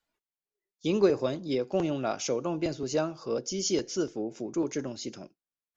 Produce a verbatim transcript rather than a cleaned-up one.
银轨魂也共用了手动变速箱和机械伺服辅助制动系统。